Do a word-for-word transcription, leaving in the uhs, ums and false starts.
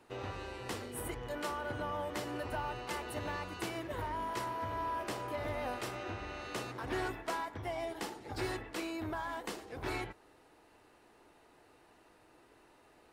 Sitting all alone in the dark, acting like I didn't have to care. I knew right then that you'd be mine.